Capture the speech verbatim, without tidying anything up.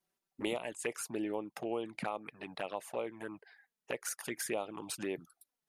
Mehr als sechs Millionen Polen kamen in den darauffolgenden sechs Kriegsjahren ums Leben.